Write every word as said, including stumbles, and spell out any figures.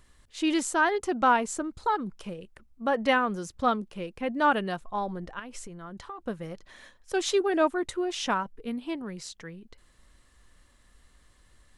She decided to buy some plum cake, but Downes's plum cake had not enough almond icing on top of it, so she went over to a shop in Henry Street.